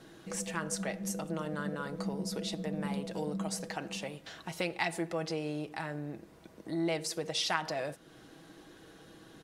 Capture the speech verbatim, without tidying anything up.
Transcripts of nine nine nine calls which have been made all across the country. I think everybody um, lives with a shadow of